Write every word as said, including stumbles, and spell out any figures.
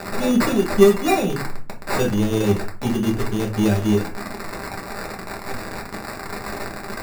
Infinity Yay! The yay, it is the idea.